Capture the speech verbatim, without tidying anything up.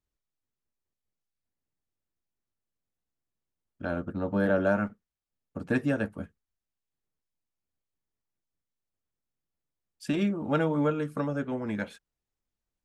Claro, pero no poder hablar por tres días después. Sí, bueno, igual hay formas de comunicarse.